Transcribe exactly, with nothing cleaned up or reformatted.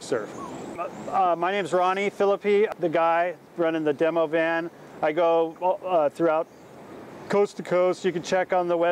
Surf. Uh, my name's Ronnie Philippi, the guy running the demo van. I go uh, throughout coast to coast. You can check on the web.